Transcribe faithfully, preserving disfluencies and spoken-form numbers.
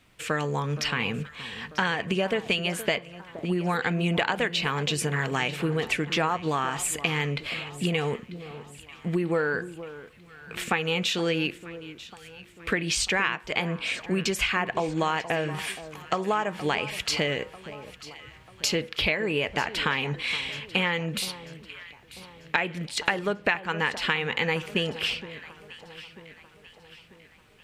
for a long time. Uh, the other thing is that we weren't immune to other challenges in our life. We went through job loss, and, you know, we were financially pretty strapped, and we just had a lot of a lot of life to to carry at that time. And I I look back on that time, and I think